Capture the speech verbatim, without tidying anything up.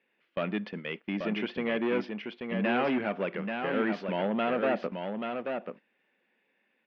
funded to make these funded interesting make ideas. These interesting ideas. Now you have like a very small like amount of that, but small amount of that, but